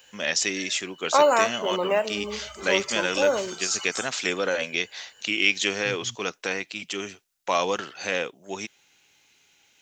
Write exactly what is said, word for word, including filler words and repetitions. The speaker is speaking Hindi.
हम ऐसे ही शुरू कर सकते Olá, हैं meu और nome é उनकी Aline, लाइफ में voltando अलग-अलग जैसे antes. कहते हैं ना फ्लेवर आएँगे कि एक जो है हुँ, हुँ। उसको लगता है कि जो पावर है वो ही